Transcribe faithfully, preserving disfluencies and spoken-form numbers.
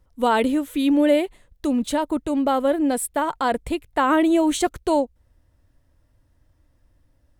वाढीव फीमुळे तुमच्या कुटुंबावर नसता आर्थिक ताण येऊ शकतो.